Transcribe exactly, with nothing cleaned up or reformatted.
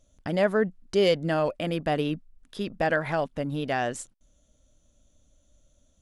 I never did know anybody keep better health than he does.